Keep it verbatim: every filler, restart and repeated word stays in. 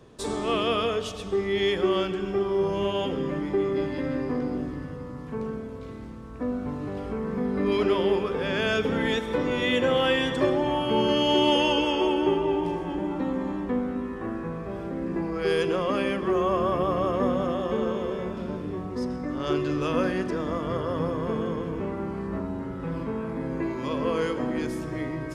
Touched me unknowingly. You know everything I do. When I rise and lie down, you are with me